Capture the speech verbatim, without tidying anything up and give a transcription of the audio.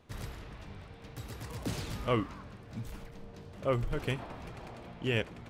Oh. Oh, okay. Yeah.